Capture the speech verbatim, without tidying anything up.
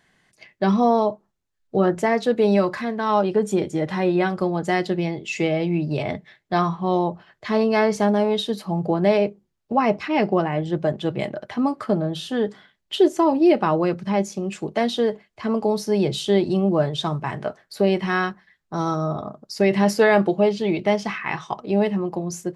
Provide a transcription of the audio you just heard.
然后我在这边也有看到一个姐姐，她一样跟我在这边学语言，然后她应该相当于是从国内外派过来日本这边的，他们可能是制造业吧，我也不太清楚，但是他们公司也是英文上班的，所以她呃，所以她虽然不会日语，但是还好，因为他们公司